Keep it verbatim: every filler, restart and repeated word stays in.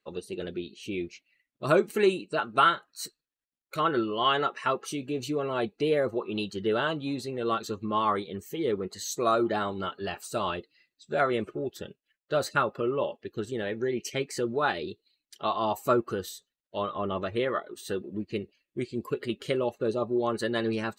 obviously going to be huge. But hopefully that that kind of lineup helps you, gives you an idea of what you need to do, and using the likes of Mari and Theowen to slow down that left side. It's very important. It does help a lot because, you know, it really takes away our, our focus on, on other heroes. So we can we can quickly kill off those other ones, and then we have